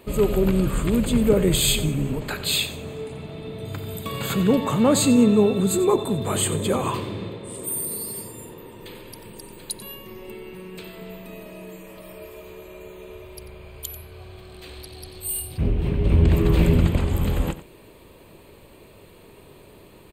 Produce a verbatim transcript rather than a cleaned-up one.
そこに封じられし者たち、その悲しみの渦巻く場所じゃ。